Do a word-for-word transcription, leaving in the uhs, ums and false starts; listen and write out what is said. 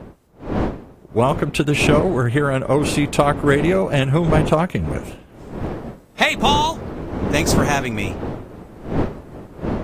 Welcome to the show. We're here on O C Talk Radio, and who am I talking with? Hey, Paul! Thanks for having me.